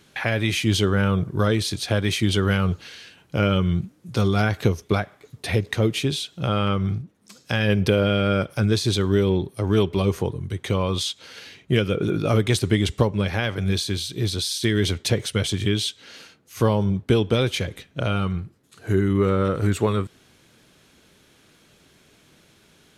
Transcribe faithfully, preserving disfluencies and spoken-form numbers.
had issues around race. It's had issues around um, the lack of black head coaches, um, and uh, and this is a real a real blow for them because, you know, the, I guess the biggest problem they have in this is is a series of text messages from Bill Belichick, um, who uh, who's one of